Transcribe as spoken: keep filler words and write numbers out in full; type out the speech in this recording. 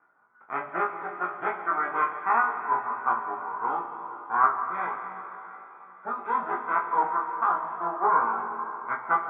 And just as the victory that has overcome the world, our King. Who is it that overcomes the world except